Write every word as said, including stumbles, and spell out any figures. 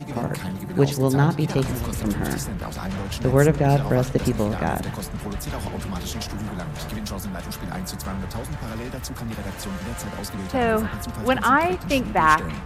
heart, which will not be taken from her. The word of God for us, the people of God. So, when I think back